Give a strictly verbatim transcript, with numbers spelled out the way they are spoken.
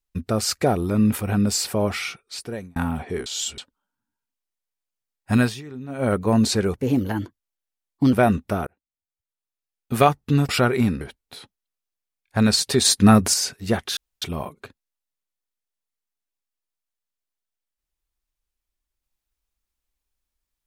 skallen för hennes fars stränga hus. Hennes gyllene ögon ser upp i himlen. Hon väntar. Vattnet skär in ut. Hennes tystnads hjärtslag.